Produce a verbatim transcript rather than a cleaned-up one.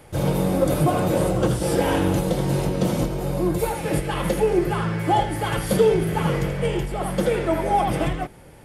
The pockets full of shit. Weapons not food, not homes, not shoes, not needs. Just feed the war cannon.